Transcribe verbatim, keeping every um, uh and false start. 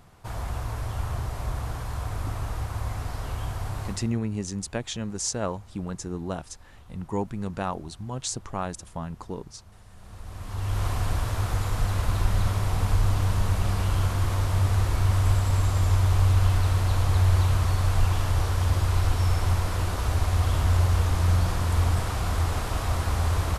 Continuing his inspection of the cell, he went to the left, and groping about was much surprised to find clothes.